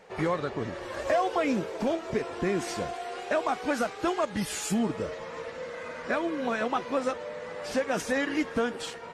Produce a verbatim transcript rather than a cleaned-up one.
Pior da corrida. É uma incompetência, é uma coisa tão absurda, é uma, é uma coisa, chega a ser irritante.